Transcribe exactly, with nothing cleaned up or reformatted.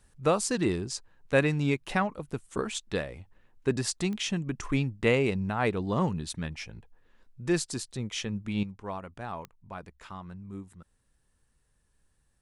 Thus it is that in the account of the first day, the distinction between day and night alone is mentioned, this distinction being brought about by the common movement.